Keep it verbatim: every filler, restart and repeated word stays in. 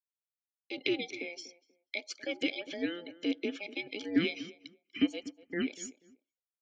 In any case, it's good that you found that everything in life has its place.